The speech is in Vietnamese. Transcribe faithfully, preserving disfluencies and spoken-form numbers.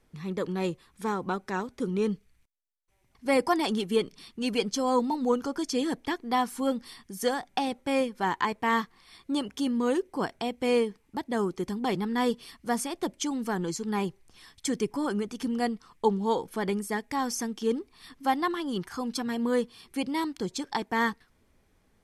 hành động này vào báo cáo thường niên. Về quan hệ nghị viện, Nghị viện châu Âu mong muốn có cơ chế hợp tác đa phương giữa e pê và i pê a. Nhiệm kỳ mới của e pê bắt đầu từ tháng bảy năm nay và sẽ tập trung vào nội dung này. Chủ tịch Quốc hội Nguyễn Thị Kim Ngân ủng hộ và đánh giá cao sáng kiến và năm hai không hai không Việt Nam tổ chức i pê a.